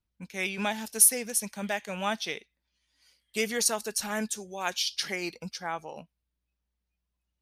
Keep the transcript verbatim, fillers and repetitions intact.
Okay, you might have to save this and come back and watch it. Give yourself the time to watch, trade, and travel.